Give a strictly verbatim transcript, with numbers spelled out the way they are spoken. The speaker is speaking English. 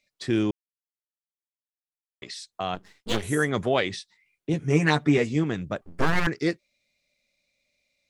to uh, yes. you're hearing a voice. It may not be a human, but darn it,